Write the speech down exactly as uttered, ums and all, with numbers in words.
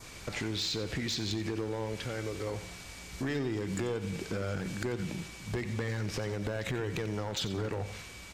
Sinatra uh, pieces he did a long time ago. Really a good, uh, good big band thing. And back here again, Nelson Riddle.